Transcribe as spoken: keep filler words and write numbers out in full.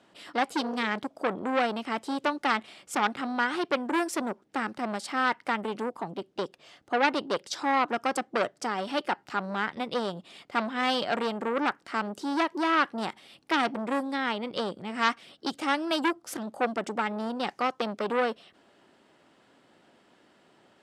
และทีมงานทุกคนด้วยนะคะที่ต้องการสอนธรรมะให้เป็นเรื่องสนุกตามธรรมชาติการเรียนรู้ของเด็กๆเพราะว่าเด็กๆชอบแล้วก็จะเปิดใจให้กับธรรมะนั่นเองทำให้เรียนรู้หลักธรรมที่ยากๆเนี่ยกลายเป็นเรื่องง่ายนั่นเองนะคะอีกทั้งในยุคสังคมปัจจุบันนี้เนี่ยก็เต็มไปด้วย